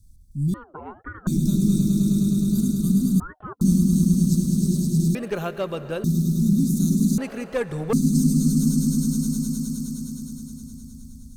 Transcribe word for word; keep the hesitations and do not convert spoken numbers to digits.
ग्राहकाबद्दल सार्वजनिकरित्या ढोबळ